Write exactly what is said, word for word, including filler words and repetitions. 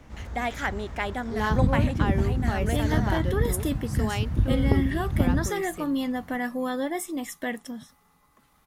ได้ค่ะมีไกด์ดำน้ำลงไปให้ถึงใต้น้ำเลยค่ะ En las aperturas típicas, el enroque no se recomienda para jugadores inexpertos.